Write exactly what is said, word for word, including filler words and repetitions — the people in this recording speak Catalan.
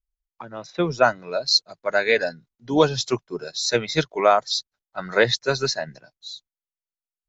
En els seus angles aparegueren dues estructures semicirculars amb restes de cendres.